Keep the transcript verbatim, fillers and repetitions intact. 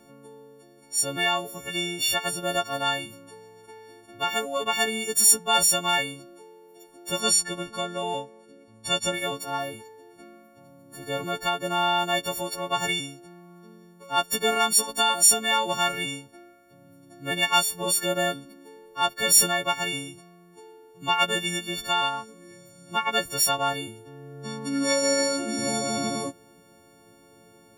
سماو قفلي شعز بلقناي بحر وبحري اتسبار سماي تغسك بالكلو تتريوتاي تقرم كاقنا ناي تفوتر بحري عبتقرم سقطاء سماو وحري من يحسبوس قبل عبكرس ناي بحري معبلي هللكا معبل تساباري